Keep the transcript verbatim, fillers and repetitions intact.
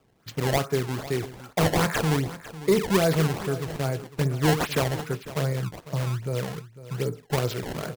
you want there these days are actually A P Is on the server side and rich JavaScript clients on the, the browser side.